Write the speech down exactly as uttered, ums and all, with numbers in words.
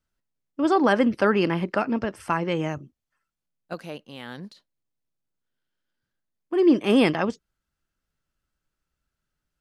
It was eleven thirty and I had gotten up at five a.m. Okay, and? What do you mean, and? I was